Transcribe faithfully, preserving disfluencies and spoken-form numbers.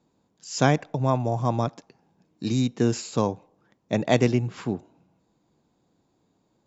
Syed Omar Mohamed Lee Dai Soh and Adeline Foo